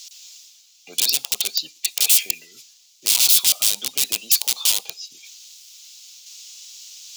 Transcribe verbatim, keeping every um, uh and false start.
Le deuxième prototype est achevé le et reçoit un doublé d'hélice contre-rotative.